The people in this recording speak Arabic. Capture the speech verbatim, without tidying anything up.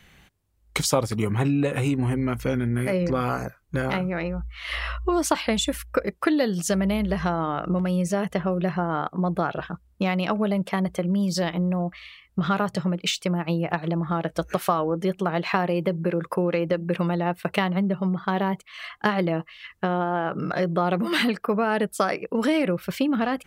كيف صارت اليوم؟ هل هي مهمة فعلا إنه أيوة. يطلع؟ لا. أيوة أيوة هو صح. شوف كل الزمنين لها مميزاتها ولها مضارها. يعني أولا كانت الميزة إنه مهاراتهم الاجتماعية أعلى، مهارة التفاوض، يطلع الحارة يدبروا الكورة يدبروا ملعب، فكان عندهم مهارات أعلى، يتضاربوا مع الكبار وغيره، ففي مهارات